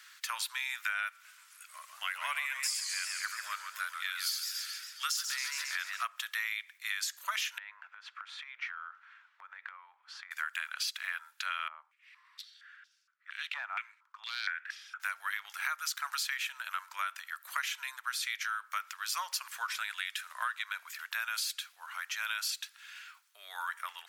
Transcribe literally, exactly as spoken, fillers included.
tells me that my audience and everyone that is listening and up to date is questioning this procedure when they go see their dentist. And uh, again, I'm glad that we're able to have this conversation, and I'm glad that you're questioning the procedure, but the results unfortunately lead to an argument with your dentist or hygienist, or a little